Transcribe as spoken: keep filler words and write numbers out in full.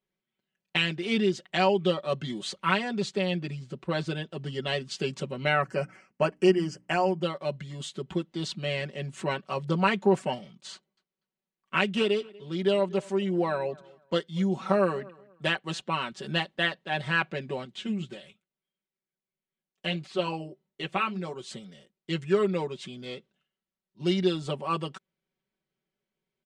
and it is elder abuse. I understand that he's the president of the United States of America, but it is elder abuse to put this man in front of the microphones. I get it, leader of the free world, but you heard that response, and that that that happened on Tuesday. And so if I'm noticing it, if you're noticing it, leaders of other